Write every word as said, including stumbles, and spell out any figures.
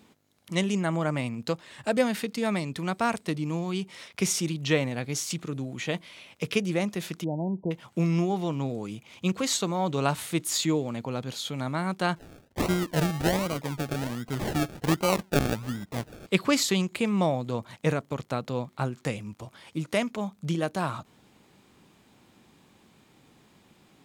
Nell'innamoramento abbiamo effettivamente una parte di noi che si rigenera, che si produce e che diventa effettivamente un nuovo noi. In questo modo l'affezione con la persona amata si rigenera completamente, si riporta alla vita. E questo in che modo è rapportato al tempo? Il tempo dilatato.